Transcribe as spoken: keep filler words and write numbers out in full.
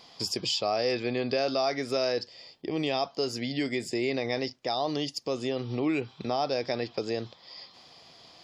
Wisst ihr Bescheid, wenn ihr in der Lage seid und ihr habt das Video gesehen, dann kann nicht gar nichts passieren. Null. Nada kann nicht passieren.